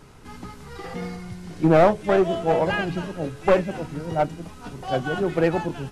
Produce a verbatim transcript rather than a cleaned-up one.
Y me ha dado fuerza, ahora que me siento con fuerza por el arte, porque a diario brego, porque